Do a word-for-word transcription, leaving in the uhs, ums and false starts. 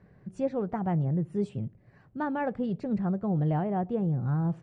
接受了大半年的咨询，慢慢的可以正常的跟我们聊一聊电影啊、